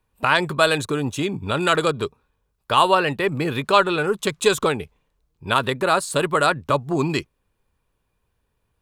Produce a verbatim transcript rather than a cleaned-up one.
Bank balance గురించి నన్నడగొద్దు. కావాలంటే మీ రికార్డులను చెక్ చేసుకోండి. నా దగ్గర సరిపడా డబ్బు ఉంది.